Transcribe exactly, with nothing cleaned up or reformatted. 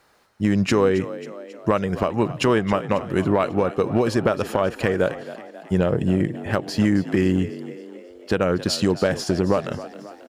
you enjoy, enjoy running the five? Well, joy might not be the right word, but what is it about the five K that, you know, you helps you be, I don't know, just your best as a runner?